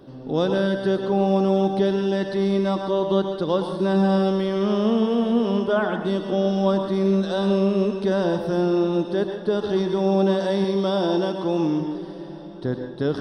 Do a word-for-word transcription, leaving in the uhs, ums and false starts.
ولا تكونوا كالتي نقضت غزلها من بعد قوة أنكاثا تتخذون أيمانكم تتخذون